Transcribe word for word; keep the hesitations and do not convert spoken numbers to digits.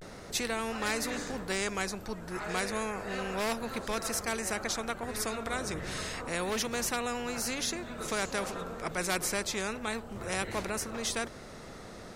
Tirar mais um poder, mais um, poder, mais um, um órgão que pode fiscalizar a questão da corrupção no Brasil. É, hoje o mensalão existe, foi até, apesar de sete anos, mas é a cobrança do Ministério